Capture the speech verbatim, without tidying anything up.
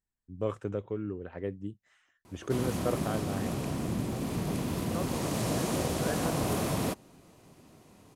الضغط ده كله والحاجات دي، مش كل الناس تعرف تتعامل معاها. بالظبط، يعني مش اي حد